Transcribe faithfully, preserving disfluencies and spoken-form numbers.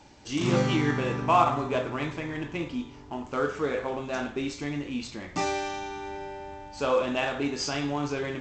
G up here, but at the bottom we've got the ring finger and the pinky on the third fret holding down the B string and the E string. So, and that'll be the same ones that are in the